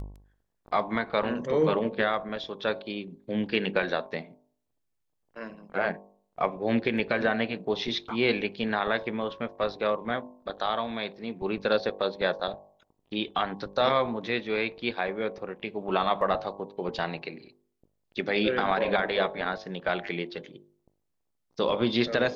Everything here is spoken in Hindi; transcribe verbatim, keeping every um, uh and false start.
अब मैं करूं तो तो करूं क्या। अब मैं सोचा कि घूम के निकल जाते हैं। हम्म है। अब घूम के निकल जाने की कोशिश किए, लेकिन हालांकि मैं उसमें फंस गया, और मैं बता रहा हूँ मैं इतनी बुरी तरह से फंस गया था कि अंततः हम्म। मुझे जो है कि हाईवे अथॉरिटी को बुलाना पड़ा था खुद को बचाने के लिए, कि भाई अरे हमारी बाप गाड़ी रे। आप यहाँ से निकाल के लिए चलिए। तो अभी जिस तरह अच्छा।